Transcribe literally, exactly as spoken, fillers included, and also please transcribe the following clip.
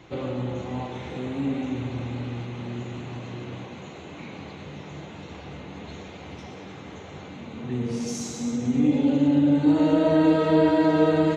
Bismillah.